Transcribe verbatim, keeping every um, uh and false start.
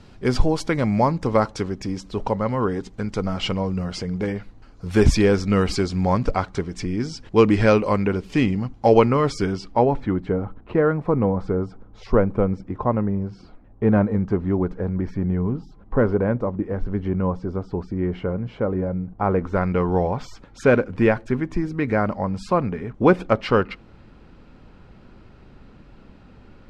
is hosting a month of activities to commemorate International Nursing Day. This year's Nurses Month activities will be held under the theme, Our Nurses, Our Future, Caring for Nurses Strengthens Economies. In an interview with N B C News, President of the S V G Nurses Association, Shellyan Alexander Ross, said the activities began on Sunday with a church